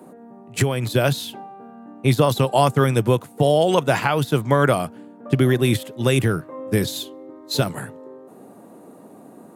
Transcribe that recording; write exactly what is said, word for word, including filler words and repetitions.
joins us. He's also authoring the book Fall of the House of Murdaugh, to be released later this summer.